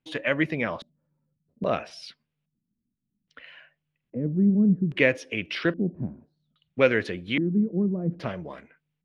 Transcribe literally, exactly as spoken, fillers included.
to everything else. Plus, everyone who gets a triple pass, whether it's a yearly or lifetime one,